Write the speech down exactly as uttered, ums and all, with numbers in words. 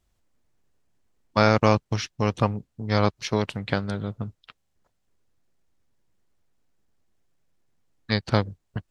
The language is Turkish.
Bayağı rahat boş bir ortam yaratmış olursun kendine zaten. Ne tabii.